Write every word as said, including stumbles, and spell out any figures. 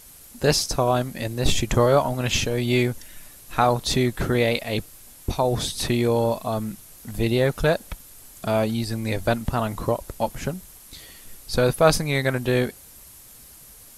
This time in this tutorial I'm going to show you how to create a pulse to your um, video clip uh, using the event plan and crop option. So the first thing you're going to do